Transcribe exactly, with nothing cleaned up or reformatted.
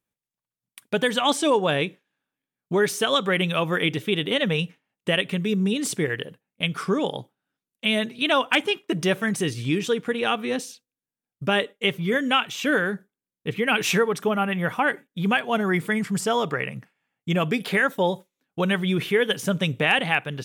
But there's also a way where celebrating over a defeated enemy that it can be mean-spirited and cruel. And, you know, I think the difference is usually pretty obvious. But if you're not sure, if you're not sure what's going on in your heart, you might want to refrain from celebrating. You know, be careful whenever you hear that something bad happened to